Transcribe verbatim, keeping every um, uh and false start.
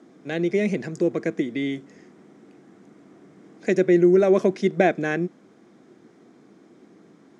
นานี้ก็ยังเห็นทำตัวปกติดีใครจะไปรู้ล่ะว่าเขาคิดแบบนั้น